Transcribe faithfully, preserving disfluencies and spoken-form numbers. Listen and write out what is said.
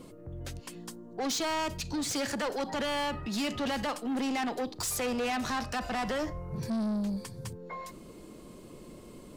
O'sha tikuv sexida o'tirib, yerto'lada umringlarni o'tkazsanglar ham xalq gapiradi. Hmm.